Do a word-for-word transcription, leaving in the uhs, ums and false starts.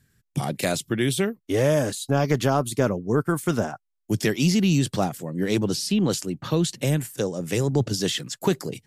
podcast producer? Yeah, Snagajob's got a worker for that. With their easy-to-use platform, you're able to seamlessly post and fill available positions quickly